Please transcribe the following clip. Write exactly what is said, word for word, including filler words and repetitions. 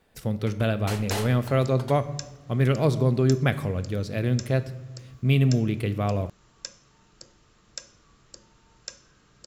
Fontos belevágni egy olyan feladatba, amiről azt gondoljuk meghaladja az erőnket, min múlik egy vállalkozás.